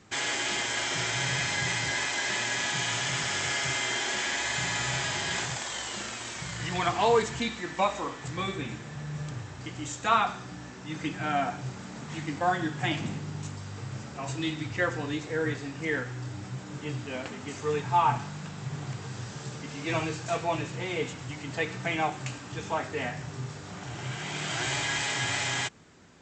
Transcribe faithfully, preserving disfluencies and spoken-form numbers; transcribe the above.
You want to always keep your buffer moving. If you stop, you can uh, you can burn your paint. Also need to be careful of these areas in here. It, uh, it gets really hot. If you get on this up on this edge, you can take the paint off just like that.